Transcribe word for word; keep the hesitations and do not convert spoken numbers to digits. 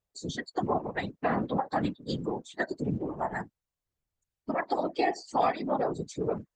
সেটা তো বলো নাই, কারণ তোমার তো অনেক ইগো, সেটা তো তুমি বলবা না। তোমার তো ওকে সরি বলা উচিত ছিল।